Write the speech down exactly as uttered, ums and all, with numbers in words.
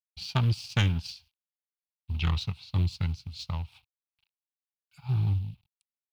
some sense, Joseph, some sense of self. Um,